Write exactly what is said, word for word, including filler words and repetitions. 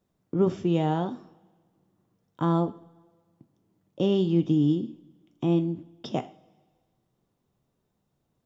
Rufiyaa, AUD, A U D, and Kyat.